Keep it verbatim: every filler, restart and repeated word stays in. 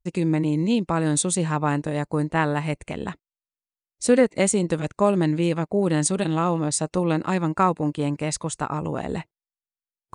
vuosikymmeniin niin paljon susihavaintoja kuin tällä hetkellä. Sudet esiintyvät kolmesta kuuteen suden laumoissa tullen aivan kaupunkien keskusta-alueelle.